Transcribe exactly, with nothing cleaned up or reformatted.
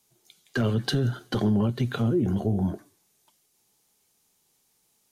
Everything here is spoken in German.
d'Arte Dramatica in Rom.